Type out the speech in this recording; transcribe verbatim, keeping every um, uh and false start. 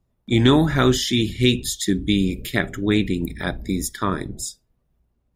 You know how she hates to be kept waiting at these times.